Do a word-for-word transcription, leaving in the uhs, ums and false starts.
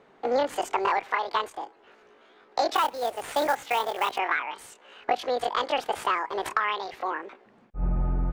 immune system that would fight against it. H I V is a single-stranded retrovirus, which means it enters the cell in its R N A form.